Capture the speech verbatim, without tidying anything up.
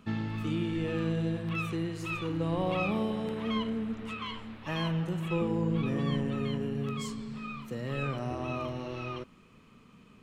The earth is the Lord, and the fullness thereof.